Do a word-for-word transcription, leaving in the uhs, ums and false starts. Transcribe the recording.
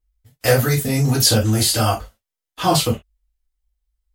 everything would suddenly stop. Hospital.